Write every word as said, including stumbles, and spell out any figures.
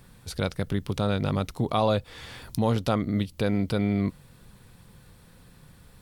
skrátka priputané na matku, ale môže tam byť ten, ten